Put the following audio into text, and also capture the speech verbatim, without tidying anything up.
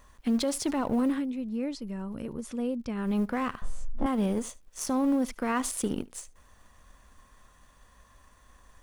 and just about one hundred years ago it was laid down in grass, that is, sown with grass seeds.